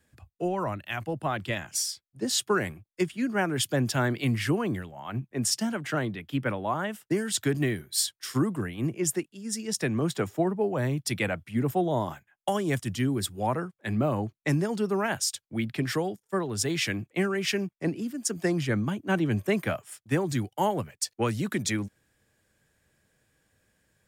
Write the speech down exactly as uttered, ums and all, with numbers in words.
or on Apple Podcasts. This spring, if you'd rather spend time enjoying your lawn instead of trying to keep it alive, there's good news. TruGreen is the easiest and most affordable way to get a beautiful lawn. All you have to do is water and mow, and they'll do the rest. Weed control, fertilization, aeration, and even some things you might not even think of. They'll do all of it, while you can do